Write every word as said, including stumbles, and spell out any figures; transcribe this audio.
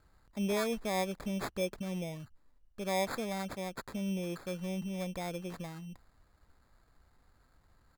And therewithal the king spoke no more, but all Sir Launcelot's kin knew for whom he went out of his mind.